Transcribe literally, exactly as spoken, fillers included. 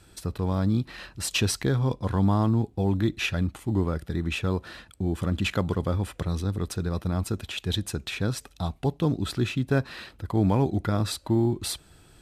Statování z českého románu Olgy Scheinpflugové, který vyšel u Františka Borového v Praze v roce devatenáct set čtyřicet šest, a potom uslyšíte takovou malou ukázku z